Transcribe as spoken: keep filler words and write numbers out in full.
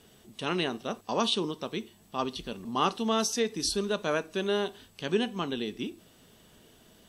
ජනන යන්ත්‍රات අවශ්‍ය වුණොත් අපි පාවිච්චි කරනවා. මාර්තු මාසයේ තිස් වෙනිදා පැවැත්වෙන කැබිනට් මණ්ඩලයේදී